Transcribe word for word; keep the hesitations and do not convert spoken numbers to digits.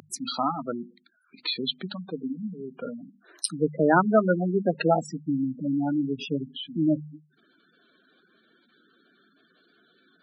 צמיחה, אבל כשיש פתאום תדעים, זה קיים גם במוזיקה קלאסית, העניין הזה של